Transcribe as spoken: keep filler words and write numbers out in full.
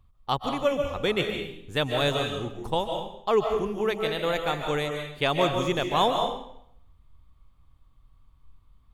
আপুনি বাৰু ভাবে নেকি যে মই এজন মূৰ্খ আৰু ফোনবোৰে কেনেদৰে কাম কৰে সেয়া মই বুজি নাপাওঁ?